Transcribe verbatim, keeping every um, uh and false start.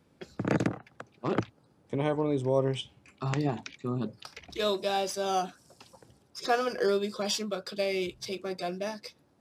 What? Can I have one of these waters? Oh, yeah. Go ahead. Yo, guys, uh, it's kind of an early question, but could I take my gun back?